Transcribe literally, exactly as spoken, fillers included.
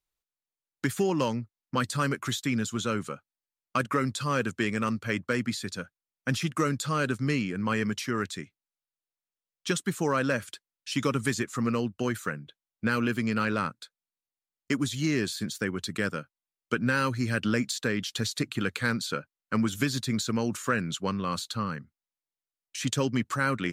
Before long, my time at Christina's was over. I'd grown tired of being an unpaid babysitter, and she'd grown tired of me and my immaturity. Just before I left, she got a visit from an old boyfriend, now living in Eilat. It was years since they were together, but now he had late-stage testicular cancer and was visiting some old friends one last time. She told me proudly